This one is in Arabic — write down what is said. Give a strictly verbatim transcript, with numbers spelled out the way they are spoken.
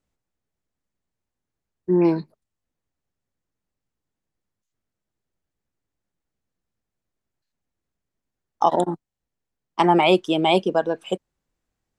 مم. اه، انا معاكي معاكي برضك في حته.